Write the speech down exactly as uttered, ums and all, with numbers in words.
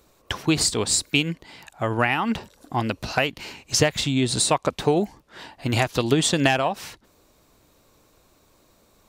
twist or spin around on the plate is actually use the socket tool, and you have to loosen that off